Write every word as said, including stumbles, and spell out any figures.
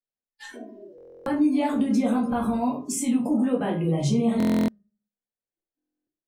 Un milliard de dirhams par an, c'est le coût global de la généralisation.